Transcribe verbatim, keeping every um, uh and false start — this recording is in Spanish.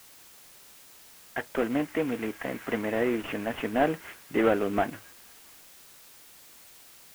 Actualmente milita en Primera División Nacional de balonmano.